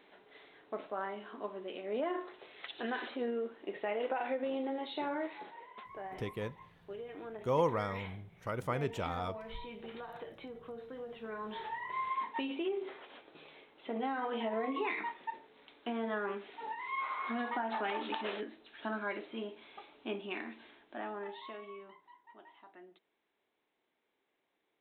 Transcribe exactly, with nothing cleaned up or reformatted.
or fly over the area. I'm not too excited about her being in the shower, but Ticket. we didn't want to go around, try to find a job, or she'd be locked up too closely with her own feces. So now we have her in here, and um, I have a flashlight because it's kind of hard to see in here, but I want to show you what's happened.